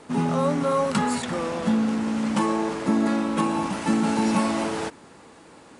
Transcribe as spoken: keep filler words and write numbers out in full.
I'll know the score.